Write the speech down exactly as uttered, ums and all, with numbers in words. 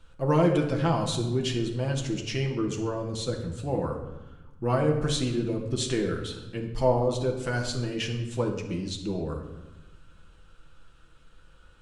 Arrived at the house, in which his master's chambers were on the second floor, Raya proceeded up the stairs and paused at Fascination Fledgeby's door.